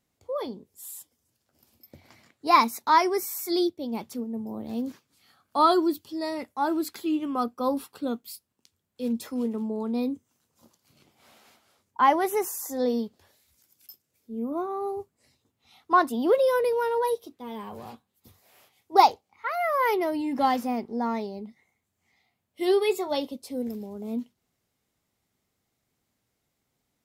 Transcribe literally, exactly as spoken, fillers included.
points. Yes, I was sleeping at two in the morning. I was playing. I was cleaning my golf clubs in two in the morning. I was asleep. You all, Monty, you were the only one awake at that hour. Wait, how do I know you guys aren't lying? Who is awake at two in the morning?